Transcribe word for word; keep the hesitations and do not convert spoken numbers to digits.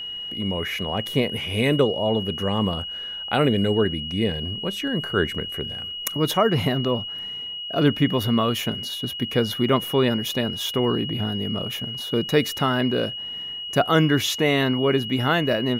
emotional. I can't handle all of the drama. I don't even know where to begin. What's your encouragement for them? Well, it's hard to handle other people's emotions just because we don't fully understand the story behind the emotions. So it takes time to to understand what is behind that. And